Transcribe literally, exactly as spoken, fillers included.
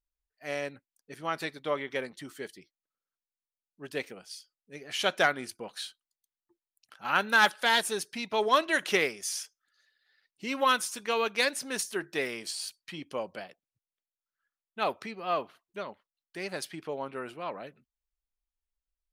And if you want to take the dog, you're getting two hundred fifty dollars. Ridiculous. Shut down these books. I'm Not Fat Says Peepo Wonder Case. He wants to go against Mister Dave's Peepo bet. No, Peepo. Oh, no. Dave has Peepo Wonder as well, right?